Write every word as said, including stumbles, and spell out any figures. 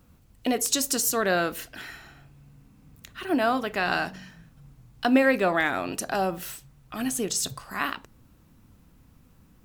And it's just a sort of, I don't know, like a a merry-go-round of, honestly, just a crap.